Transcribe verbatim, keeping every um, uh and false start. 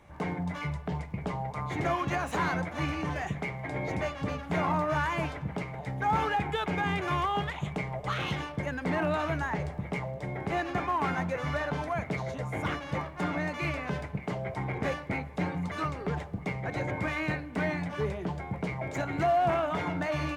She knows just how to please me. She makes me feel alright. Throw that good thing on me in the middle of the night. In the morning I get ready for work. She'll sock it to me again. Make me feel good. I just grin, grin, grin. To love me.